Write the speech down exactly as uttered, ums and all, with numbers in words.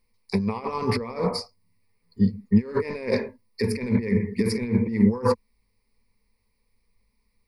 and not on drugs, you're gonna, it's gonna be, a, it's gonna be worth